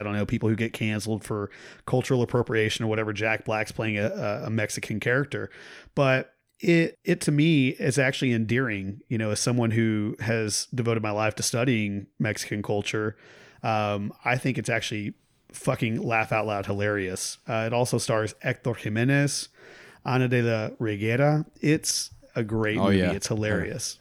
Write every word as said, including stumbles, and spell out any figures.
I don't know, people who get canceled for cultural appropriation or whatever. Jack Black's playing a, a Mexican character, but it, it to me is actually endearing, you know, as someone who has devoted my life to studying Mexican culture. Um, I think it's actually fucking laugh out loud hilarious. Uh, it also stars Hector Jimenez, Ana de la Reguera. It's a great oh, movie. Yeah. It's hilarious.